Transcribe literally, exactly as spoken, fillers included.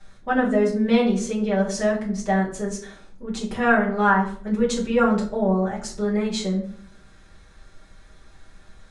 one of those many singular circumstances which occur in life and which are beyond all explanation.